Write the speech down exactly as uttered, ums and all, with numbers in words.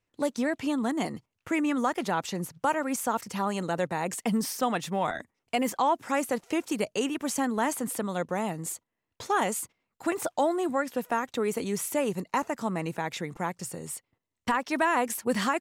Like European linen, premium luggage options, buttery soft Italian leather bags, and so much more. And is all priced at fifty to eighty percent less than similar brands. Plus, Quince only works with factories that use safe and ethical manufacturing practices. Pack your bags with